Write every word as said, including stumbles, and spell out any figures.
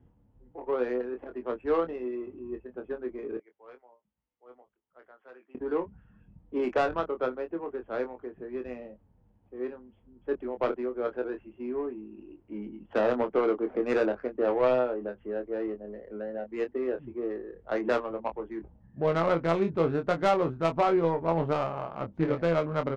un poco de, de satisfacción y, y de sensación de que, de que podemos, podemos alcanzar el título, y calma totalmente porque sabemos que se viene se viene un séptimo partido que va a ser decisivo y, y sabemos todo lo que genera la gente de Aguada y la ansiedad que hay en el, en el ambiente, así que aislarnos lo más posible. Bueno, a ver, Carlitos, está Carlos, está Fabio, vamos a, a tirotear alguna pregunta.